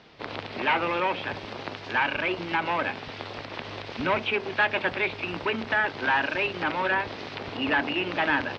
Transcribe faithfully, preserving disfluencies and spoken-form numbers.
La Dolorosa, la Reina Mora. Noche butacas a tres cincuenta, la Reina Mora y la Bien Ganada.